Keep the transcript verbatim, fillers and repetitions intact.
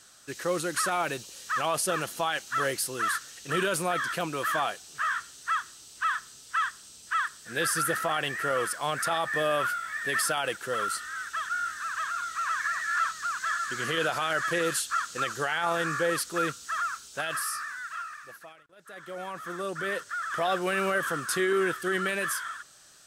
The crows are excited, and all of a sudden a fight breaks loose. And who doesn't like to come to a fight? And this is the fighting crows on top of the excited crows. You can hear the higher pitch and the growling, basically. That's the fighting. Let that go on for a little bit, probably anywhere from two to three minutes.